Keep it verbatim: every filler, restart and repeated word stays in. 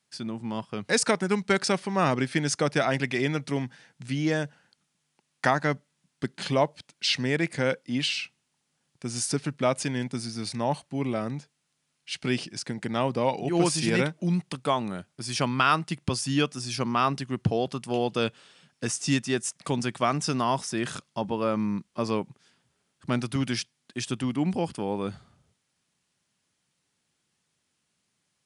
aufmachen. Es geht nicht um die Böcke vom Mann, aber ich finde, es geht ja eigentlich eher darum, wie gegen bekloppt Schmierige ist, dass es so viel Platz nimmt, dass unser Nachbarland, sprich, es könnte genau da auch jo, passieren. Ja, es ist nicht untergegangen. Es ist am Montag passiert, es ist am Montag reported worden. Es zieht jetzt Konsequenzen nach sich, aber ähm, also, ich meine, der Dude ist, ist der Dude umgebracht worden.